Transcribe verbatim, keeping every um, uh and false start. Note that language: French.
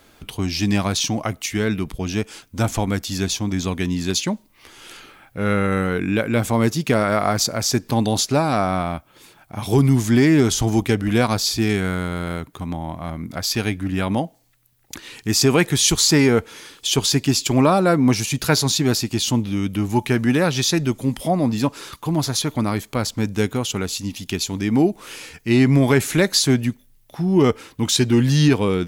notre génération actuelle de projets d'informatisation des organisations. Euh, l'informatique a, a, a cette tendance-là à, à renouveler son vocabulaire assez, euh, comment, assez régulièrement. Et c'est vrai que sur ces, euh, sur ces questions-là, là, moi je suis très sensible à ces questions de, de vocabulaire. J'essaie de comprendre en disant comment ça se fait qu'on n'arrive pas à se mettre d'accord sur la signification des mots. Et mon réflexe, du coup, euh, donc c'est de lire euh,